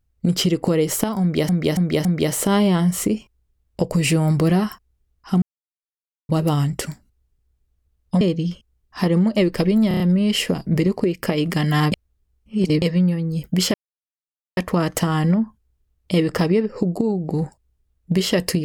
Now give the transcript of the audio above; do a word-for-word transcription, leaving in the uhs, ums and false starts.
nikirikoresa omu bya science okujumbura hamwe w'abantu. Eri harimu ebika by'enyamaishwa biri kwikaigana ebinyonyi bishatu ataano, ebika by'ebihuguugu bishatu